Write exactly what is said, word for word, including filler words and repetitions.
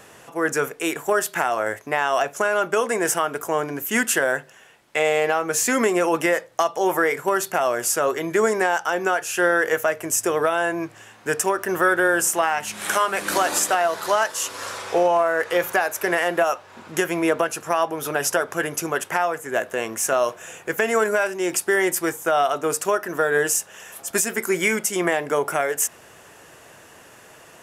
upwards of eight horsepower. Now, I plan on building this Honda clone in the future, and I'm assuming it will get up over eight horsepower. So in doing that, I'm not sure if I can still run the torque converter slash Comet clutch style clutch, or if that's going to end up giving me a bunch of problems when I start putting too much power through that thing. So if anyone who has any experience with uh, those torque converters, specifically you T-Man go-karts,